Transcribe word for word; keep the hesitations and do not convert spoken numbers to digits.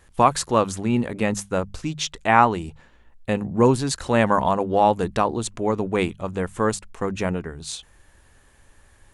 Foxgloves lean against the pleached alley, and roses clamor on a wall that doubtless bore the weight of their first progenitors.